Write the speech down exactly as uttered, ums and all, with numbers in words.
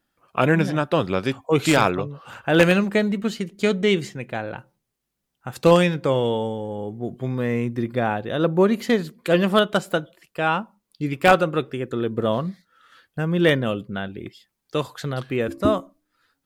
Αν είναι ναι. δυνατόν, δηλαδή. Όχι τι άλλο. άλλο. Αλλά εμένα μου κάνει εντύπωση γιατί και ο Ντέιβις είναι καλά. Αυτό είναι το που, που με ιντριγκάρει. Αλλά μπορεί, ξέρεις, καμιά φορά τα στατιστικά, ειδικά όταν πρόκειται για το LeBron, να μην λένε όλη την αλήθεια. Το έχω ξαναπεί αυτό.